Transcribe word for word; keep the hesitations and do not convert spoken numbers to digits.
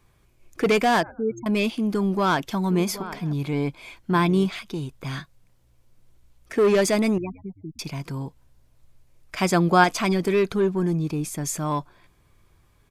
그대가 그 삶의 행동과 경험에 속한 일을 많이 하게 했다. 그 여자는 약했을지라도 가정과 자녀들을 돌보는 일에 있어서